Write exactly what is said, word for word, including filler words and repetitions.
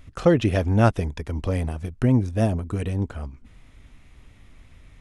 Clergy have nothing to complain of. It brings them a good income.